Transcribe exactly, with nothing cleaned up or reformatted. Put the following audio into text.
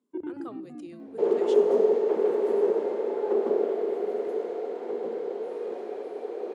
I'll come with you with pleasure.